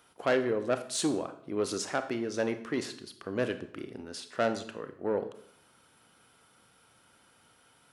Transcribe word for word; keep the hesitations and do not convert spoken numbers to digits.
Kwairyō left Tsuwa, he was as happy as any priest is permitted to be in this transitory world.